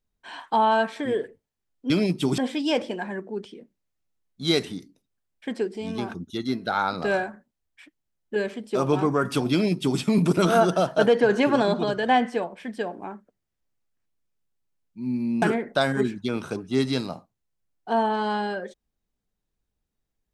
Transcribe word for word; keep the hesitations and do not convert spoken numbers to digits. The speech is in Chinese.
啊、是，嗯，用酒精那是液体呢还是固体？液体，是酒精已经吗？很接近答案了。对，对，是酒呃，不不吗？不，酒精酒精不能呃呃，对，喝，酒精不能喝，酒精不能，对，但酒是酒吗？嗯，是，但是不是。已经很接近了。呃，